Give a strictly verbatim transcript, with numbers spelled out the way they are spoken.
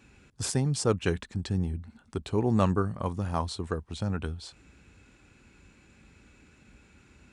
The same subject continued, the total number of the House of Representatives.